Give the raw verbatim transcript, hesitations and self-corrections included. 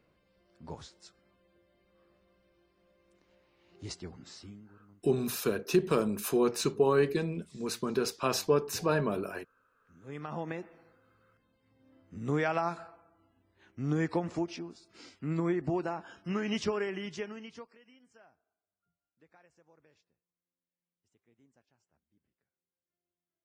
Ghosts. Um Vertippern vorzubeugen, muss man das Passwort zweimal eingeben. Nu-i Mahomet, nu-i Allah, nu-i Confucius, nu-i Buddha, nu-i nicio religie, nu-i nicio credință de care se vorbește. Este credința aceasta biblică.